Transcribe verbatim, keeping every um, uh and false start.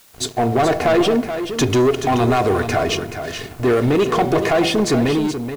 on one occasion to do it on another occasion. There are many complications and many